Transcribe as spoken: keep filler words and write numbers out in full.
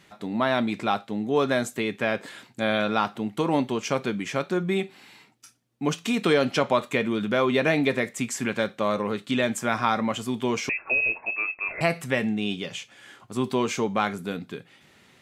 Láttunk Miamit, láttunk Golden State-et, láttunk Torontót, stb. stb. Most két olyan csapat került be, ugye rengeteg cikk született arról, hogy kilencvenhármas az utolsó, hetvennégyes az utolsó Bucks döntő.